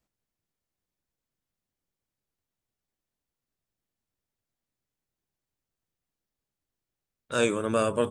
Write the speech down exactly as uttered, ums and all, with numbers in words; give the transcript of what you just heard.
ايوه انا بقى